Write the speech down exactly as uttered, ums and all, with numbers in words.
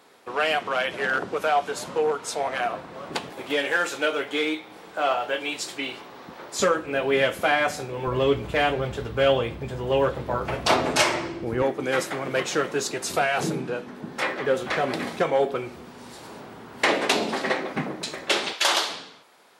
The ramp right here without this board swung out. Again, here's another gate uh, that needs to be certain that we have fastened when we're loading cattle into the belly, into the lower compartment. When we open this, we want to make sure that this gets fastened, that it doesn't come, come open.